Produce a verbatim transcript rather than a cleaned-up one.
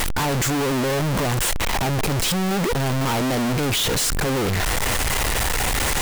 I drew a long breath and continued on my mendacious career.